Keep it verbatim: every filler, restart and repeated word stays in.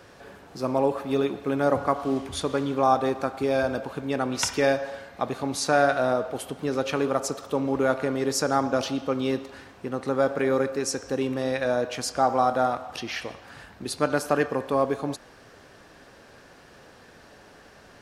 Za malou chvíli uplyne rok a půl působení vlády, tak je nepochybně na místě, abychom se postupně začali vracet k tomu, do jaké míry se nám daří plnit jednotlivé priority, se kterými česká vláda přišla. My jsme dnes tady proto, abychom